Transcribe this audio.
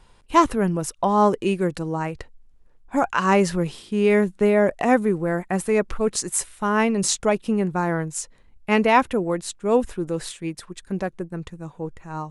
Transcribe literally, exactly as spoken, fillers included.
Catherine was all eager delight. Her eyes were here, there, everywhere as they approached its fine and striking environs, and afterwards drove through those streets which conducted them to the hotel.